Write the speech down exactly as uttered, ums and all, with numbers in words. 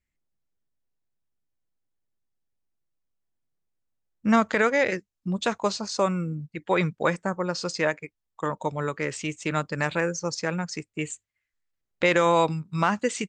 No, creo que muchas cosas son tipo impuestas por la sociedad, que co- como lo que decís, si no tenés redes sociales no existís. Pero más de si